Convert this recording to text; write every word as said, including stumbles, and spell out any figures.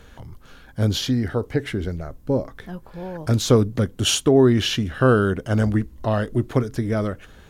Um, and she, her picture's in that book. Oh, cool. And so like the stories she heard, and then we, all right, we put it together.